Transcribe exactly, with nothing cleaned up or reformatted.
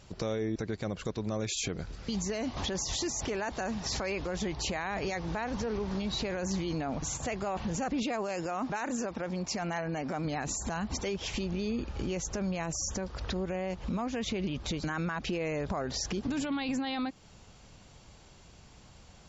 Tutaj, tak jak ja na przykład, odnaleźć siebie. Widzę przez wszystkie lata swojego życia, jak bardzo Lubnin się rozwinął. Z tego zapyziałego, bardzo prowincjonalnego miasta w tej chwili jest to miasto, które może się liczyć na mapie Polski. Dużo moich znajomych